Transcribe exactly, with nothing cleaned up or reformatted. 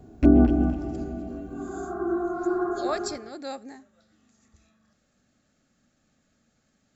очень удобно